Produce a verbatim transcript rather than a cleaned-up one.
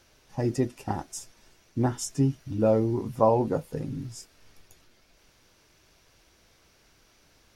Hated cats. Nasty, low, vulgar things.